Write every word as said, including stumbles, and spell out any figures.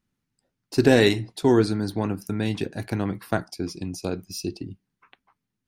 Today, tourism is one of the major economic factors inside the city.